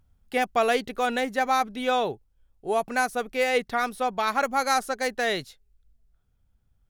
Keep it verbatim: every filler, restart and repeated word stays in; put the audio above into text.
केँ पलटि कऽ नहि जवाब दियौ। ओ अपना सभकेँ एहिठामसँ बाहर भगा सकैत अछि।